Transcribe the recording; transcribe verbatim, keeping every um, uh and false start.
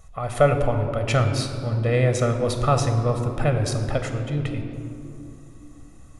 I fell upon it by chance one day as I was passing above the palace on patrol duty.